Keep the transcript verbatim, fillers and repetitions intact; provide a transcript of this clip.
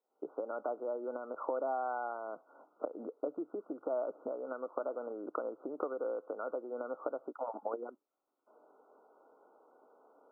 si se nota que hay una mejora, es difícil que haya una mejora con el con el cinco, pero se nota que hay una mejora así como muy amplia.